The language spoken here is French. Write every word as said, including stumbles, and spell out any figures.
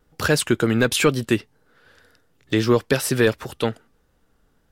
presque comme une absurdité. Les joueurs persévèrent pourtant.